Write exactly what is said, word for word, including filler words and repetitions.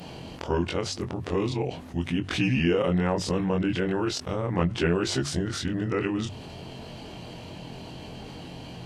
protest the proposal. Wikipedia announced on Monday, January uh, Monday, January sixteenth, excuse me, that it was